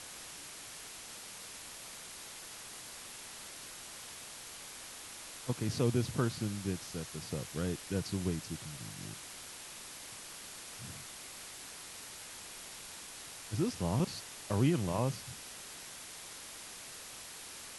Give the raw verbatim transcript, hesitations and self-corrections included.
Okay, so this person that set this up, right? That's way too convenient. Is this Lost? Are we in Lost?